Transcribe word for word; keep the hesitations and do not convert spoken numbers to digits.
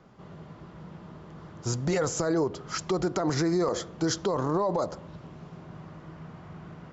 сбер салют что ты там живешь ты что робот